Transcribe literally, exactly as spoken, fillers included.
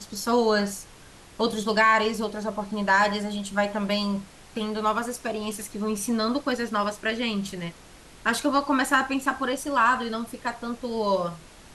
pessoas, outros lugares, outras oportunidades, a gente vai também tendo novas experiências que vão ensinando coisas novas pra gente, né? Acho que eu vou começar a pensar por esse lado e não ficar tanto